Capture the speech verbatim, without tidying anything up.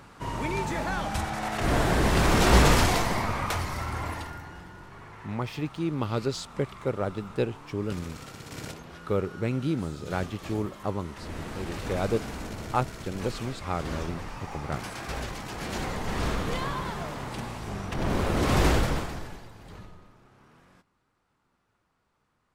We need your help. मशरकी محاذس پٮ۪ٹھ کٔر راجندر چولن کٔر وینگی منٛز راجہ چول اونگ سٕنٛدِ قیادت اتھ جنگس منٛز ہارنٲوِن حکمران۔